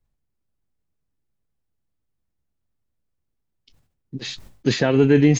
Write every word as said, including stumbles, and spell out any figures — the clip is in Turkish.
Dış- dışarıda dediğin